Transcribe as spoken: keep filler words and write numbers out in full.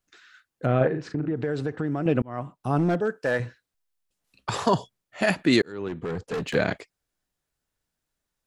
Uh, it's going to be a Bears victory Monday tomorrow on my birthday. Oh, happy early birthday, Jack.